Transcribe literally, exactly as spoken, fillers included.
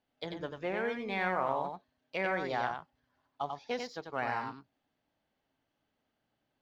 in the very narrow area of histogram